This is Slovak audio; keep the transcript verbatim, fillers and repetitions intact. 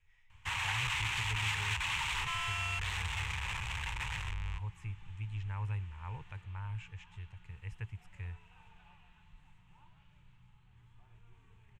Hoci vidíš naozaj málo, tak máš ešte také estetické